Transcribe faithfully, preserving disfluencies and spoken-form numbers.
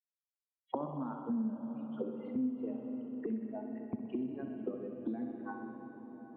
Forma una inflorescencia densa de pequeñas flores blancas.